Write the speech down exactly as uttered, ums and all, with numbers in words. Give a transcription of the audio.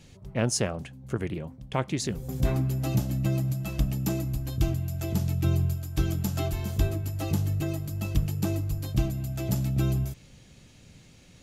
and sound for video. Talk to you soon.